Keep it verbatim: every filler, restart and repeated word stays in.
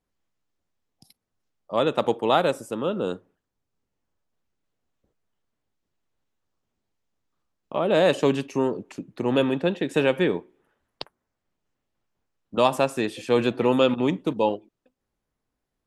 Olha, tá popular essa semana? Olha, é, show de Tru- Tru- Truman é muito antigo, você já viu? Nossa, assiste, show de Truman é muito bom.